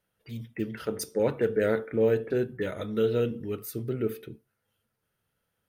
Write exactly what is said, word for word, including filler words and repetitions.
dient dem Transport der Bergleute, der andere nur zur Belüftung.